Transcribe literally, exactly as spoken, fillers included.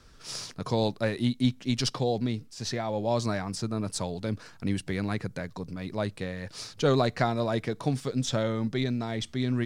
I called. Uh, he, he he just called me to see how I was, and I answered, and I told him, and he was being like a dead good mate, like uh, Joe, like kind of like a comforting tone, being nice, being re-